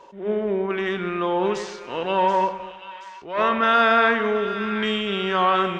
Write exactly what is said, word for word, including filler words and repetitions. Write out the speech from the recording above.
للعسرى وما يغني عنه